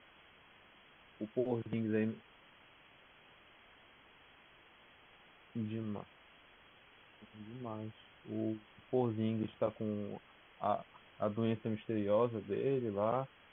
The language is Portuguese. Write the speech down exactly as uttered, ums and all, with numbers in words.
O Porzingis aí. Demais. Demais. O Porzingis está com a, a doença misteriosa dele lá.